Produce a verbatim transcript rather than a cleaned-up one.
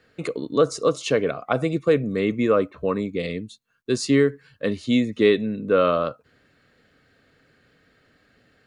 I think let's let's check it out. I think he played maybe like twenty games this year, and he's getting the